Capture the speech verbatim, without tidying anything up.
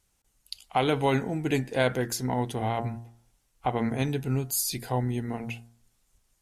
Alle wollen unbedingt Airbags im Auto haben, aber am Ende benutzt sie kaum jemand.